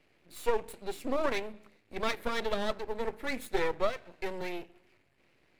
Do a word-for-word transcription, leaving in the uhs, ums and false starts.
So t- this morning, you might find it odd that we're going to preach there, but in the